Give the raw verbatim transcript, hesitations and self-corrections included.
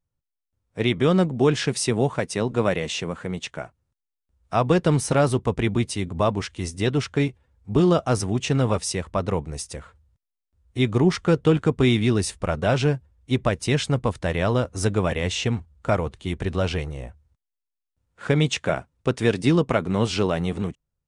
Ребенок больше всего хотел говорящего хомячка. Об этом сразу по прибытии к бабушке с дедушкой было озвучено во всех подробностях. Игрушка только появилась в продаже и потешно повторяла за говорящим короткие предложения. Хомячка подтвердила прогноз желаний внучки.